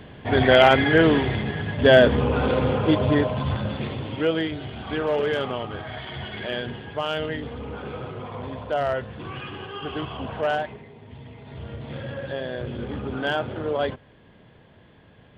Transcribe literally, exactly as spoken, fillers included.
And that I knew that he could really zero in on it. And finally, he started producing tracks, and he's a master like